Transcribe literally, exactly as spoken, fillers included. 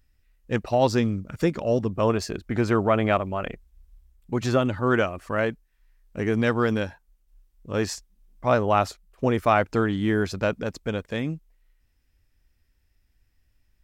and pausing, I think, all the bonuses because they're running out of money, which is unheard of, right? Like it's never in the, at least probably the last twenty-five, thirty years that, that that's been a thing.